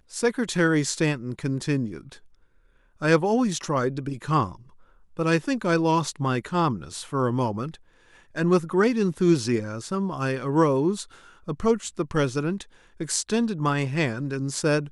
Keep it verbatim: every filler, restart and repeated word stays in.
Secretary Stanton continued, "I have always tried to be calm, but I think I lost my calmness for a moment, and with great enthusiasm I arose, approached the President, extended my hand, and said,